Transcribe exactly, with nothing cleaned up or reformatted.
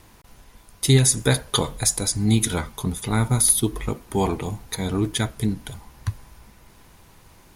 Ties beko estas nigra kun flava supra bordo kaj ruĝa pinto.